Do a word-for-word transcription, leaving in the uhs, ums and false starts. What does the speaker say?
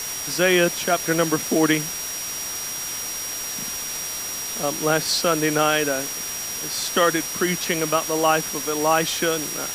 Isaiah chapter number forty. Um, last Sunday night I started preaching about the life of Elisha, and